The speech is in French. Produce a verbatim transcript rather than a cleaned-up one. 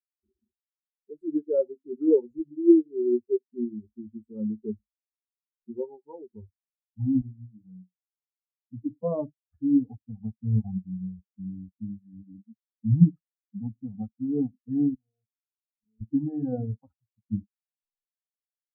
Quand j'étais avec eux dehors, j'oubliais le fait que, que je sois à l'école. Tu vas comprendre ou pas? Oui, oui, oui. C'était pas très observateur, on dirait. C'est ni d'observateur et t'aimais euh, participer.